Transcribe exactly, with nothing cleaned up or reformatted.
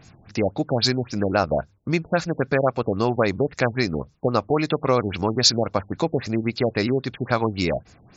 Ψηφιακού καζίνο στην Ελλάδα. Μην ψάχνετε πέρα από το Novibet Casino, τον απόλυτο προορισμό για συναρπαστικό παιχνίδι και ατελείωτη ψυχαγωγία.